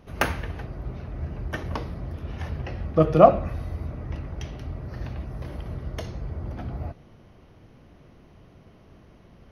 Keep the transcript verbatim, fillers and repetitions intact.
Lift it up.